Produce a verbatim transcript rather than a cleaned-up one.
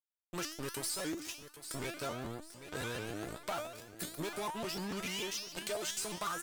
mas cometam seios, cometam, uh, pá, cometam algumas melhorias, aquelas que são básicas.